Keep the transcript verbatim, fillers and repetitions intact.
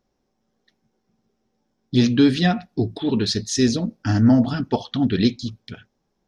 Il devient au cours de cette saison un membre important de l'équipe.